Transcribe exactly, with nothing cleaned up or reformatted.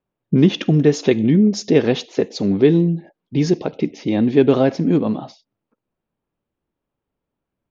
Nicht um des Vergnügens der Rechtsetzung willen, diese praktizieren wir bereits im Übermaß.